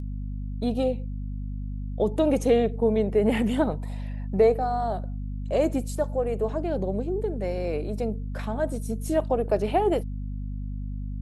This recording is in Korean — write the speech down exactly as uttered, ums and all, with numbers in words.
이게 어떤 게 제일 고민되냐면 내가 애 뒤치다꺼리도 하기가 너무 힘든데 이젠 강아지 뒤치다꺼리까지 해야 돼.